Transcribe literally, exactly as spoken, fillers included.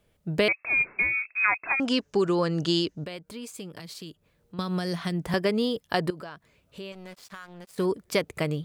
ꯕꯦꯠꯇ꯭ꯔꯤꯒꯤ ꯄꯨꯔꯣꯟꯒꯤ ꯕꯦꯇ꯭ꯔꯤꯁꯤꯡ ꯑꯁꯤ ꯃꯃꯜ ꯍꯟꯊꯒꯅꯤ ꯑꯗꯨꯒ ꯍꯦꯟꯅ ꯁꯥꯡꯅꯁꯨ ꯆꯠꯀꯅꯤ꯫